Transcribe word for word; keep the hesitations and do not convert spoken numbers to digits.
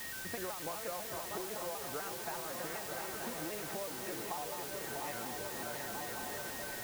Finger on mark it off, pull your ground fast, keep leaning forward to the policy.